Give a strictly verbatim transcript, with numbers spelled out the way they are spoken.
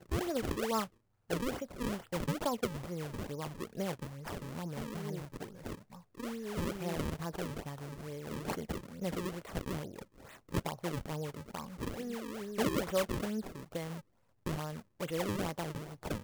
因为那个失望，我不会我不会告诉你这个失望没有关系，那我们看他做了什么，嗯，还有他对你家的这些事情，那这就是他对我我保护你单位的方式。嗯，有时候亲子跟嗯，我觉得另外到底是怎